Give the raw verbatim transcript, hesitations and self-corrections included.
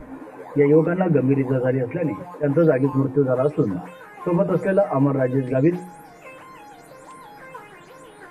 या युवकांना गंभीर इजा झाली असल्याने त्यांचा जागीच मृत्यू झाला असून सोबत असलेला अमर राजेश गावित